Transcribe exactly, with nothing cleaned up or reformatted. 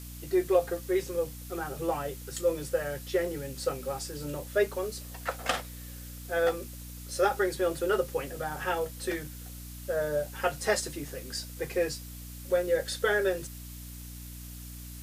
you do block a reasonable amount of light as long as they're genuine sunglasses and not fake ones. Um, so that brings me on to another point about how to uh, how to test a few things, because when you're experimenting